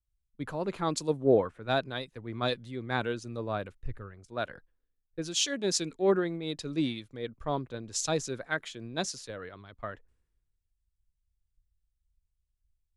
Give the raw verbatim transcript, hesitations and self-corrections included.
We called a council of war for that night that we might view matters in the light of Pickering's letter. His assuredness in ordering me to leave made prompt and decisive action necessary on my part.